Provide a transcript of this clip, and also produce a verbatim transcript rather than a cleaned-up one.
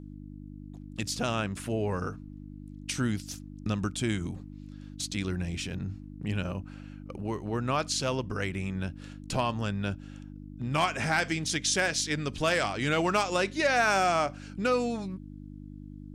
It's time for truth number two, Steeler Nation. You know, we're, we're not celebrating Tomlin not having success in the playoff. You know, we're not like, yeah, no